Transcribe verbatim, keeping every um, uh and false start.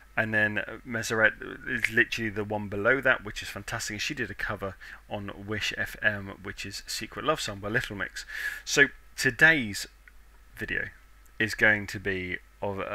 And then Meseret is literally the one below that, which is fantastic. And she did a cover on Wish F M, which is Secret Love Song by Little Mix. So today's video is going to be of